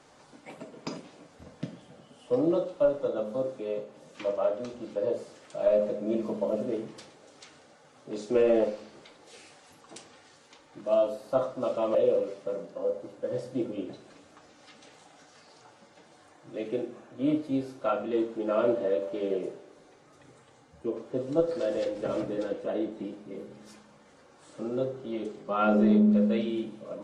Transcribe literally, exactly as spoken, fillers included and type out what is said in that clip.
सुन्नत पर तदब्बर के मबादी की बहस आयत तकमील को पहुंच गई। इसमें बात सख्त मकाम है और इस पर बहुत कुछ बहस भी हुई, लेकिन ये चीज़ काबिल इत्मीनान है कि जो खिदमत मैंने अंजाम देना चाहिए थी कि सुन्नत की एक बाज़ कतई और